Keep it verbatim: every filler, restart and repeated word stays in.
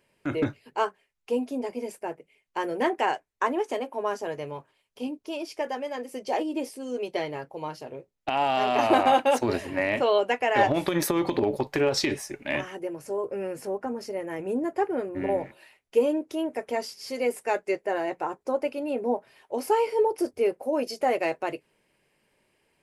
で、あ、現金だけですかって。あの、なんかありましたよね、コマーシャルでも。現金しかダメなんです。じゃあいいです、みたいなコマーシャル。なんああ、かそうですね。そう、だかいや、ら、本当にそういうこと起こってるらしいですよね。ああ、でもそう、うん、そうかもしれない。みんな多分もう、うん。現金かキャッシュレスかって言ったら、やっぱ圧倒的にもう、お財布持つっていう行為自体がやっぱり